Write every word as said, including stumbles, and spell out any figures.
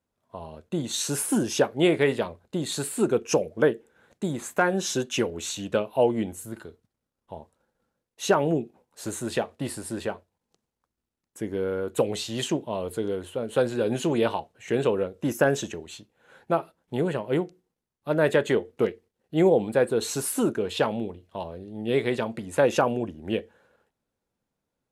啊、呃、第十四项，你也可以讲第十四个种类，第三十九席的奥运资格。哦，项目十四项，第十四项，这个总席数啊、呃，这个算算是人数也好，选手人第三十九席。那你会想，哎呦，啊那家就有对。因为我们在这十四个项目里啊，你也可以讲比赛项目里面，